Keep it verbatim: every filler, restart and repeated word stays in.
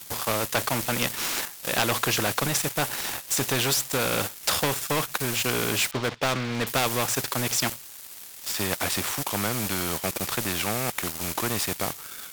pour euh, t'accompagner. Alors que je la connaissais pas, c'était juste euh, trop fort que je je pouvais pas ne pas avoir cette connexion. C'est assez fou quand même de rencontrer des gens que vous ne connaissez pas,